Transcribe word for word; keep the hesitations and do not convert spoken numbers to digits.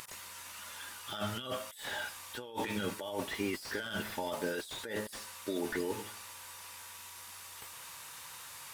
I'm not talking about his grandfather's pet poodle.